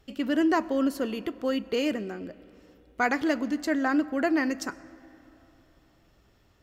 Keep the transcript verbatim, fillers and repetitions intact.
இன்னைக்கு விருந்தாப்போன்னு சொல்லிட்டு போயிட்டே இருந்தாங்க. படகுல குதிச்சிடலான்னு கூட நினச்சான்.